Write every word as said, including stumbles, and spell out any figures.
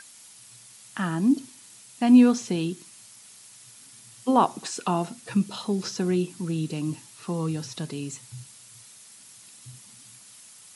And then you will see blocks of compulsory reading for your studies.